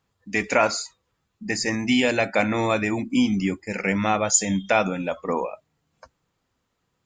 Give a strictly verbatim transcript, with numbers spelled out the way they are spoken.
detrás, descendía la canoa de un indio que remaba sentado en la proa.